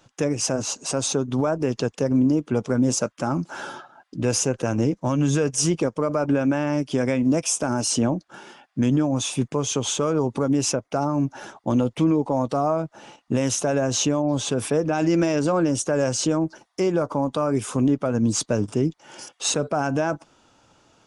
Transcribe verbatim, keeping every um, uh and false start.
ça, ça se doit d'être terminé pour le premier septembre de cette année. On nous a dit que probablement qu'il y aurait une extension, mais nous, on ne se fie pas sur ça. Au premier septembre, on a tous nos compteurs. L'installation se fait. Dans les maisons, l'installation et le compteur est fourni par la municipalité. Cependant,